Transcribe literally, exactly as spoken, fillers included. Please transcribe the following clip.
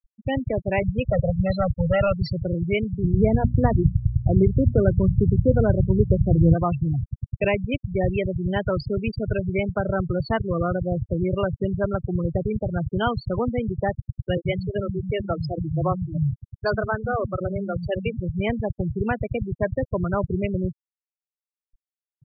Tant que Caratge, que transmès el poder al vicepresident Liliana Flavi, en virtut de la Constitució de la República Sèrbia de Bòsnia. Caratge ja havia designat el seu vicepresident per reemplaçar-lo a l'hora d'establir relacions amb la comunitat internacional, segons ha indicat l'Agència de Notícies dels Serbis de Bòsnia. D'altra banda, el Parlament dels Serbis bosnians ha confirmat aquest dissabte com a nou primer ministre